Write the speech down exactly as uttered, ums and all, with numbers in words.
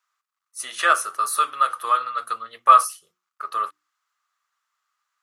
Сейчас это особенно актуально накануне Пасхи, которая